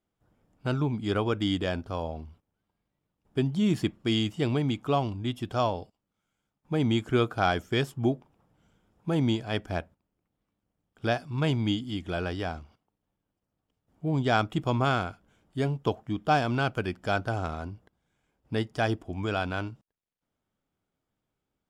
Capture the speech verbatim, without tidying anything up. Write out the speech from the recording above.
ณลุ่มอิรวดีแดนทองเป็นยี่สิบปีที่ยังไม่มีกล้องดิจิทัลไม่มีเครือข่าย Facebook ไม่มี iPad และไม่มีอีกหลายๆอย่างห่วงยามที่พม่ายังตกอยู่ใต้อำนาจเผด็จการทหารในใจผมเวลานั้น